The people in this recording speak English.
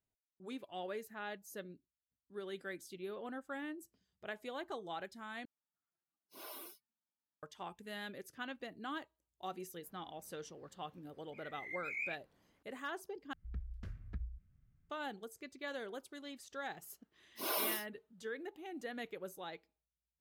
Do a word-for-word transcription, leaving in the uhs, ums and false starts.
we've always had some really great studio owner friends, but I feel like a lot of time or talk to them, it's kind of been not, obviously it's not all social. We're talking a little bit about work, but it has been kind of fun. Let's get together. Let's relieve stress. And during the pandemic, it was like,